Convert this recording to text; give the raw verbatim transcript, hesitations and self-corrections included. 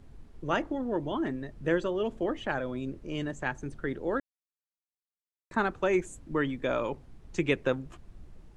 Like World War One, there's a little foreshadowing in Assassin's Creed Origins, kind of place where you go to get the